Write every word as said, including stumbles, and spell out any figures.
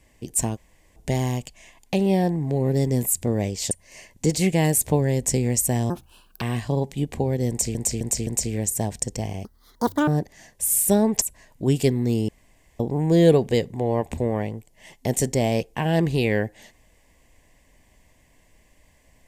Talk back and morning inspiration. Did you guys pour into yourself? I hope you poured into into into, into yourself today. Sometimes we can need a little bit more pouring, and today I'm here